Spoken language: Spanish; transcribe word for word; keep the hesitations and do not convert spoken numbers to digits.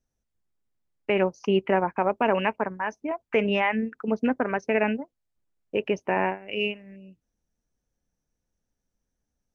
pero sí trabajaba para una farmacia. Tenían, como es una farmacia grande, eh, que está en,